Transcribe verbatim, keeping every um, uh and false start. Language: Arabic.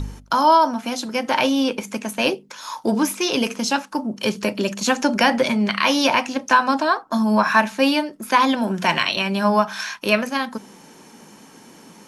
اه ما فيهاش بجد اي افتكاسات. وبصي اللي اكتشفته اللي اكتشفته بجد ان اي اكل بتاع مطعم هو حرفيا سهل ممتنع. يعني هو يعني مثلا